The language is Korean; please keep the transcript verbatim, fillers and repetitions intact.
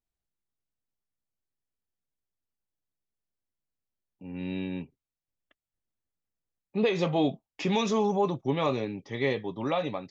음, 근데 이제 뭐, 김문수 후보도 보면은 되게 뭐 논란이 많